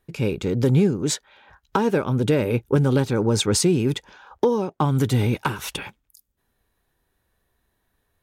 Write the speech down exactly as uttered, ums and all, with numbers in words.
communicated the news, either on the day when the letter was received or on the day after.